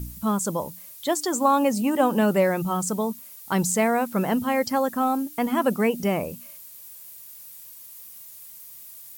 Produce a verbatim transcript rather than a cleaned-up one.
Possible, just as long as you don't know they're impossible. I'm Sarah from Empire Telecom, and have a great day.